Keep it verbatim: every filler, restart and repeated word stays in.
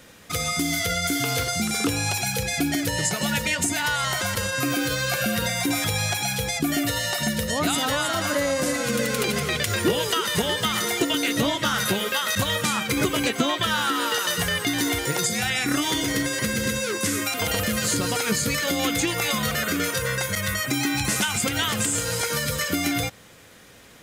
Sabor de pieza. Por favor, hombre. Toma, toma, toma que toma, toma, toma, toma que toma. Felicidades de Ru. Saborcito Junior.